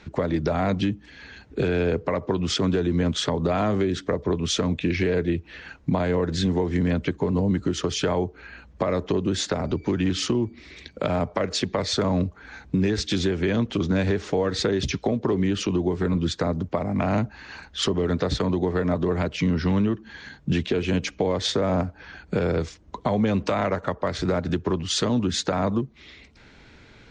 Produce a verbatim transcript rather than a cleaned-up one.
qualidade, é, para a produção de alimentos saudáveis, para a produção que gere maior desenvolvimento econômico e social para todo o Estado. Por isso, a participação nestes eventos, né, reforça este compromisso do governo do Estado do Paraná, sob a orientação do governador Ratinho Júnior, de que a gente possa eh, aumentar a capacidade de produção do Estado,